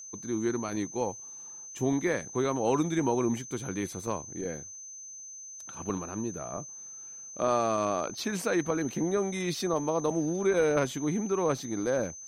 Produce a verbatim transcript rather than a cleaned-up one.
것들이 의외로 많이 있고 좋은 게 거기 가면 어른들이 먹을 음식도 잘 돼 있어서 예 가볼만 합니다. 아, 칠사이팔 님 갱년기 신 엄마가 너무 우울해하시고 힘들어하시길래